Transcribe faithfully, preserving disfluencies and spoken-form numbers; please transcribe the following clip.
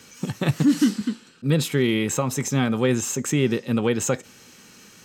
Ministry, Psalm sixty-nine, the way to succeed and the way to suck.